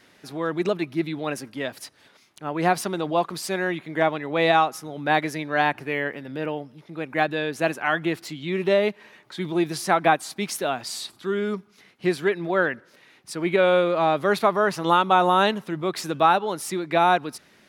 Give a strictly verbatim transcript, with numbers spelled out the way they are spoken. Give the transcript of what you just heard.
His word. We'd love to give you one as a gift. Uh, we have some in the Welcome Center. You can grab on your way out. It's a little magazine rack there in the middle. You can go ahead and grab those. That is our gift to you today because we believe this is how God speaks to us through His written word. So we go uh, verse by verse and line by line through books of the Bible and see what God would